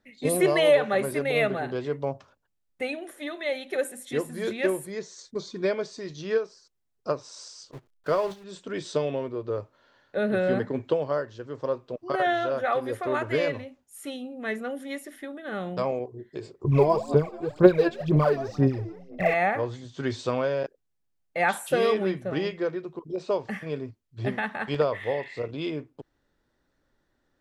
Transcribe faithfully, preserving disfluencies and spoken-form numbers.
E Sim, não, não vou, cinema, e mas é bom, Breaking cinema. Bad é bom. Tem um filme aí que eu assisti Eu esses vi, eu dias. vi esse- no cinema esses dias as, o Caos de Destruição, o nome do, da- do filme, Aham. com Tom Hardy. Já viu falar do Tom Hardy, Não, já já aquele ouvi ator falar do Venom? dele. Sim, mas não vi esse filme, não. Então, esse- nossa, é, é frenético demais esse É, Caos de Destruição. É é ação, tiro e então. briga ali do começo ao fim, ali. Vi- Vira-voltas ali.